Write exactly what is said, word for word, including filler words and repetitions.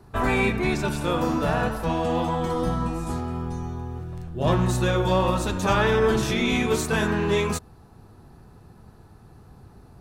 Every piece of stone that falls. Once there was a time when she was standing